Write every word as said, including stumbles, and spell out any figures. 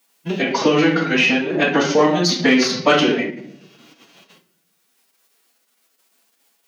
and closure cushion, and performance-based budgeting.